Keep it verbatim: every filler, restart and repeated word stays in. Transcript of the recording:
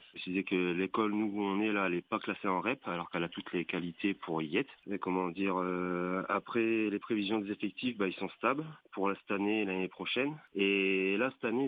Je disais que l'école où on est là, elle n'est pas classée en R E P, alors qu'elle a toutes les qualités pour y être. Mais comment dire, euh, après les prévisions des effectifs, bah, ils sont stables pour cette année et l'année prochaine. Et là, cette année,